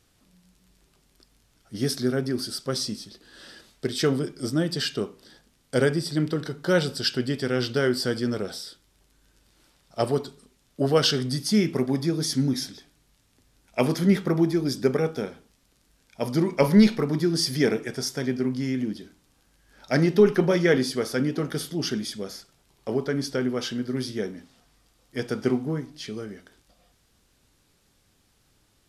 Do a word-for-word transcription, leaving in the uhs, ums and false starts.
Если родился Спаситель. Причем вы знаете что? Родителям только кажется, что дети рождаются один раз. А вот у ваших детей пробудилась мысль. А вот в них пробудилась доброта. А в, дру... а в них пробудилась вера. Это стали другие люди. Они только боялись вас, они только слушались вас. А вот они стали вашими друзьями. Это другой человек.